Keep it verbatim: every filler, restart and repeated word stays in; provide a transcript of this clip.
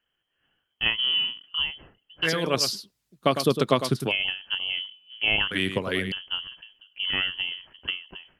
Seurasi kaksituhattakaksikymmentä viikolla